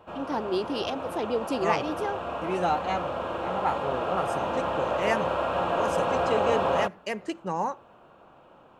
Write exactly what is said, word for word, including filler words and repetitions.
Tinh thần ý thì em cũng phải điều chỉnh lại đi chứ. Thì bây giờ em em đã bảo rồi, đó là sở thích của em, đó là sở thích chơi game của em, em thích nó.